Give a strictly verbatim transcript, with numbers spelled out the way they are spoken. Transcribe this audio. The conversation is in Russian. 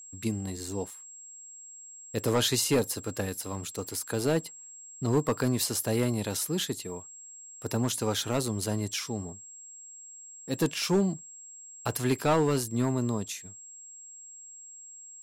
глубинный зов. Это ваше сердце пытается вам что-то сказать, но вы пока не в состоянии расслышать его, потому что ваш разум занят шумом. Этот шум отвлекал вас днем и ночью.